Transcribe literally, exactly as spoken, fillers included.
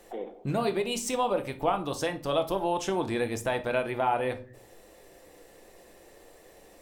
Noi benissimo, perché quando sento la tua voce vuol dire che stai per arrivare.